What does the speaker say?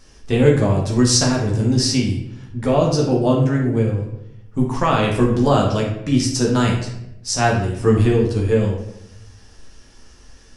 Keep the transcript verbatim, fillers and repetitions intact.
Their gods were sadder than the sea, gods of a wandering will, who cried for blood like beasts at night, sadly from hill to hill.